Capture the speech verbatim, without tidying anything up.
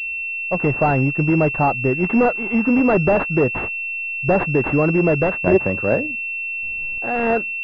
Okay, fine. You can be my top bitch. You can you can be my best bitch. Best bitch. You want to be my best bitch? I think, right? And